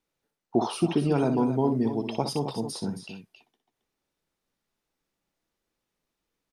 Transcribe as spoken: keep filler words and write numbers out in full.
Pour soutenir l'amendement numéro trois cent trente-cinq.